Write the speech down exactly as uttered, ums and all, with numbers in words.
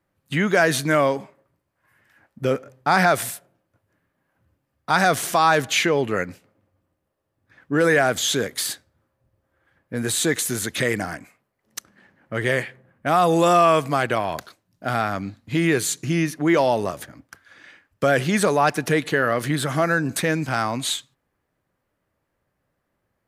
You guys know the I have I have five children. Really, I have six. And the sixth is a canine. Okay? And I love my dog. Um, he is, he's, we all love him. But he's a lot to take care of. He's one hundred ten pounds.